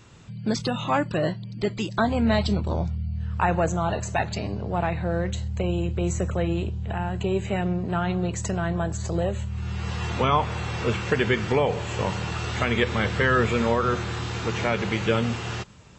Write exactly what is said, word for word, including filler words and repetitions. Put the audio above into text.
Mister Harper did the unimaginable. I was not expecting what I heard. They basically uh, gave him nine weeks to nine months to live. Well, it was a pretty big blow, so trying to get my affairs in order, which had to be done.